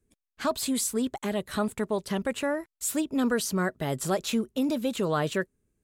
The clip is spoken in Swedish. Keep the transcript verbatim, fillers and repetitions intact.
Helps you sleep at a comfortable temperature? Sleep Number smart beds let you individualize your